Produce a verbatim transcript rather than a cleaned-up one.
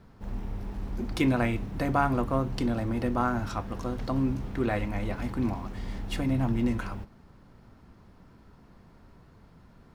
กินอะไรได้บ้างแล้วก็กินอะไรไม่ได้บ้างครับแล้วก็ต้องดูแลยังไงอยากให้คุณหมอช่วยแนะนำนิดนึงครับ